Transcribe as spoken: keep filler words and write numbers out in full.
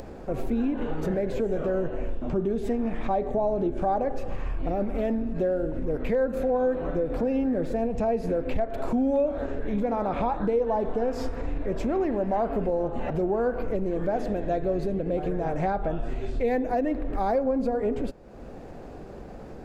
of feed to make sure that they're producing high quality product, um, and they're they're cared for, they're clean, they're sanitized, they're kept cool even on a hot day like this. It's really remarkable the work and the investment that goes into making that happen, and I think Iowans are interested.